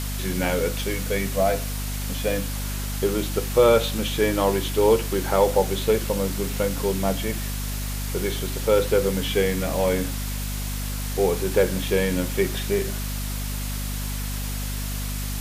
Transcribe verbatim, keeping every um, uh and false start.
This is now a two P play machine. It was the first machine I restored, with help obviously from a good friend called Magic. But this was the first ever machine that I bought as a dead machine and fixed it.